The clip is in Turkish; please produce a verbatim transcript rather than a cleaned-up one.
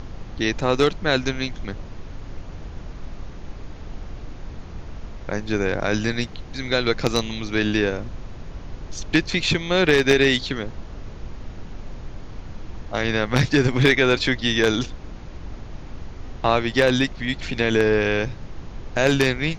G T A dört mü Elden Ring mi? Bence de ya. Elden Ring bizim galiba kazandığımız belli ya. Split Fiction mı R D R iki mi? Aynen, bence de buraya kadar çok iyi geldi. Abi geldik büyük finale. Elden Ring